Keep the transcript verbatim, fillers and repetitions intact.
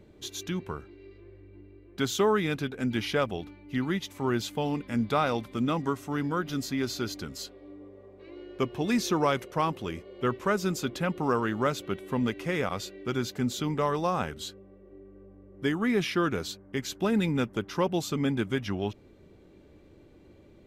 stupor. Disoriented and disheveled, he reached for his phone and dialed the number for emergency assistance. The police arrived promptly, their presence a temporary respite from the chaos that has consumed our lives. They reassured us, explaining that the troublesome individual